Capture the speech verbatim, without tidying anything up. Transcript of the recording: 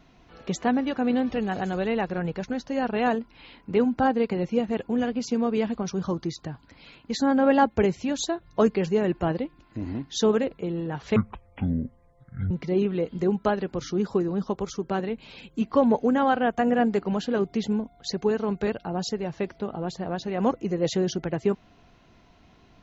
que está a medio camino entre la novela y la crónica. Es una historia real de un padre que decide hacer un larguísimo viaje con su hijo autista. Es una novela preciosa, hoy que es Día del Padre, uh-huh. sobre el afecto increíble de un padre por su hijo y de un hijo por su padre, y cómo una barrera tan grande como es el autismo se puede romper a base de afecto, a base, a base de amor y de deseo de superación.